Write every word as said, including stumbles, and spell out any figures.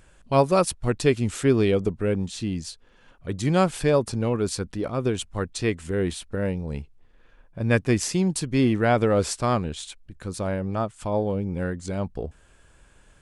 While thus partaking freely of the bread and cheese, I do not fail to notice that the others partake very sparingly, and that they seem to be rather astonished because I am not following their example.